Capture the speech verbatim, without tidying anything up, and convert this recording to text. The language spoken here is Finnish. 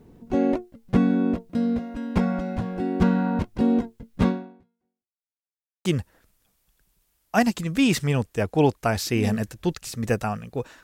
Ainakin viisi minuuttia kuluttaisi siihen, että tutkisi, mitä tämä on niin kuin